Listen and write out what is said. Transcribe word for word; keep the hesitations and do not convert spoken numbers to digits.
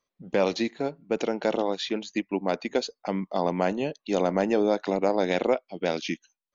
Bèlgica va trencar relacions diplomàtiques amb Alemanya i Alemanya va declarar la guerra a Bèlgica.